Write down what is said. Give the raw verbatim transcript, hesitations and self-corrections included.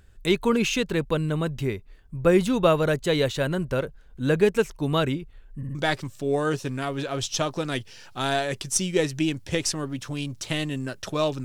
एकोणीसशे त्रेपन्न मध्ये बैजू बावराच्या यशानंतर लगेचच कुमारी back and forth and I was I was chuckling like uh, I could see you guys being picked somewhere between ten and twelve